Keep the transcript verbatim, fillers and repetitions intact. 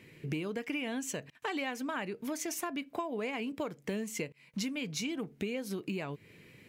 B o da criança. Aliás, Mário, você sabe qual é a importância de medir o peso e a altura?